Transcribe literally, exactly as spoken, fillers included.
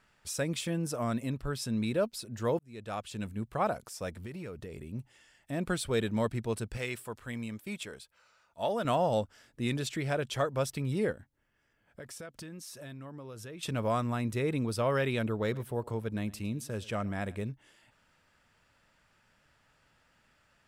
Sanctions on in-person meetups drove the adoption of new products like video dating and persuaded more people to pay for premium features. All in all, the industry had a chart-busting year. Acceptance and normalization of online dating was already underway before COVID nineteen, says John Madigan.